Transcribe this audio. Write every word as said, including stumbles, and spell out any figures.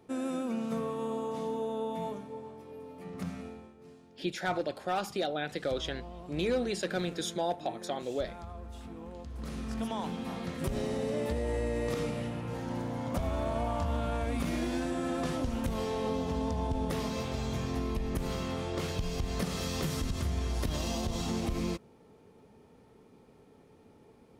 He traveled across the Atlantic Ocean, nearly succumbing to smallpox on the way. Come on.